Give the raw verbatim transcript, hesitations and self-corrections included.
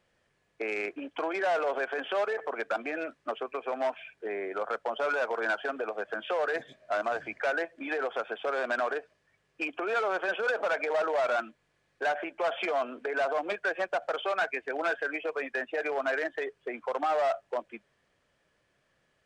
eh, instruir a los defensores, porque también nosotros somos eh, los responsables de la coordinación de los defensores, además de fiscales, y de los asesores de menores, instruir a los defensores para que evaluaran la situación de las dos mil trescientas personas que según el Servicio Penitenciario Bonaerense se informaba constituidas